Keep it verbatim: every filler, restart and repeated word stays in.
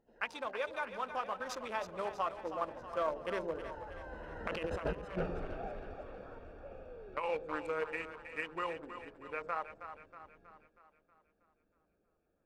Actually, no, we haven't gotten one pot, but I'm pretty sure we had no pot for one of them, so it is what it is. Okay, this time. No, Frieza, it, it will be. It, that's happening.